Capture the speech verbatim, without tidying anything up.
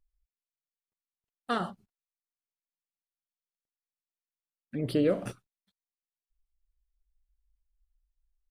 Ah, anche io.